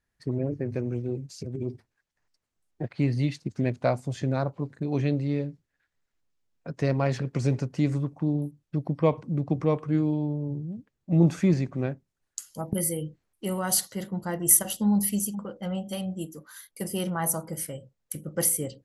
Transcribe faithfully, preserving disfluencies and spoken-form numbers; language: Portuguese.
em termos de, de saber o que existe e como é que está a funcionar, porque hoje em dia até é mais representativo do que o, do que o, próprio, do que o próprio mundo físico, não é? Ah, pois é, eu acho que perco um bocado disso. Sabes, no mundo físico, a mim tem-me dito que eu devia ir mais ao café, tipo, aparecer.